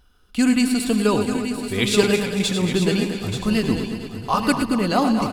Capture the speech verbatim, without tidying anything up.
Security సిస్టంలో facial recognition ఉంటుందని అనుకోలేదు. ఆకట్టుకునేలా ఉంది.